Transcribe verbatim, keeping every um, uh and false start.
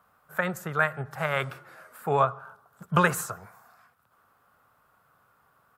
fancy Latin tag for blessing.